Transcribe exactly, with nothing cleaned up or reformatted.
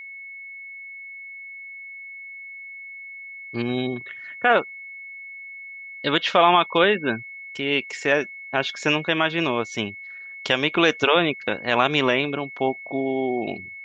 Hum, cara, eu vou te falar uma coisa que, que você acho que você nunca imaginou, assim, que a microeletrônica, ela me lembra um pouco.